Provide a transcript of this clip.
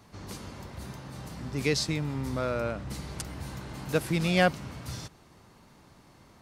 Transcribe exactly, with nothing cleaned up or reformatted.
diguéssim, eh, definia